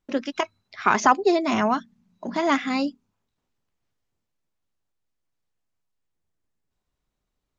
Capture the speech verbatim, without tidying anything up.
được cái cách họ sống như thế nào á, cũng khá là hay.